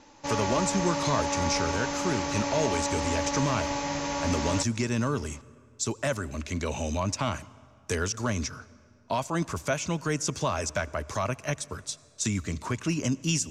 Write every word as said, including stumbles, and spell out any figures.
For the ones who work hard to ensure their crew can always go the extra mile, and the ones who get in early so everyone can go home on time, there's Grainger, offering professional-grade supplies backed by product experts so you can quickly and easily